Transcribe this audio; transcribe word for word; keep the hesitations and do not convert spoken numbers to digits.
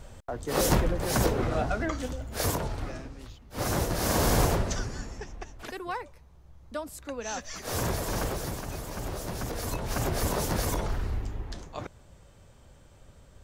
Çele çele çele. Good work. Don't screw it up.